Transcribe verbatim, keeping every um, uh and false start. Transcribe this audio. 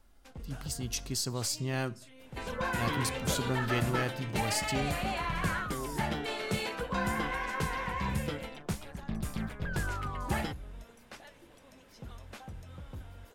té písničky se vlastně nějakým způsobem věnuje té bolesti.